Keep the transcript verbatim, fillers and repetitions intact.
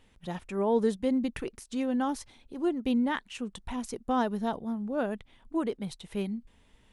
But after all there's been betwixt you and us, it wouldn't be natural to pass it by without one word, would it, Mister Finn?"